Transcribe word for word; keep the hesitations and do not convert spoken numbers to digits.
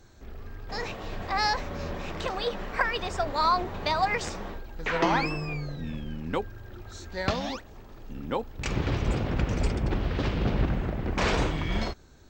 Uh, uh, can we hurry this along, fellers? Is it on? Nope. Still? Nope.